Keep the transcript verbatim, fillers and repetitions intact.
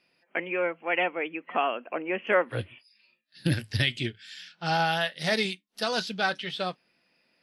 on your whatever you call it, on your service. Thank you. Uh, Hedy, tell us about yourself.